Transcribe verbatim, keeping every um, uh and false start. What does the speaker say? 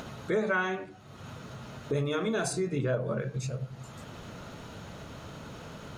بهرنگ بنیامین اصلی دیگر وارد می شود.